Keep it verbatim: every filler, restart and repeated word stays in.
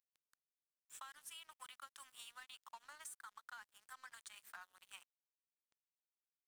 ފަރުޒީނު ހުރިގޮތުން ހީވަނީ ކޮންމެވެސް ކަމަކާ ހިތްހަމަ ނުޖެހިފައި ހުރިހެން